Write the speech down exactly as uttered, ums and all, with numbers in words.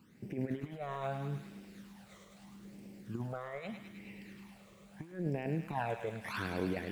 พิมพ์วันนี้หรือยังรู้ไหมเรื่องนั้นกลายเป็นข่าวใหญ่